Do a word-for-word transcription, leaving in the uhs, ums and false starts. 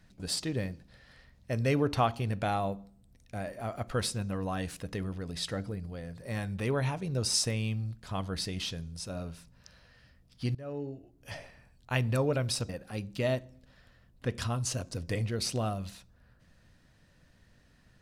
the student, and they were talking about uh, a person in their life that they were really struggling with. And they were having those same conversations of, you know, I know what I'm supposed to. I get the concept of dangerous love.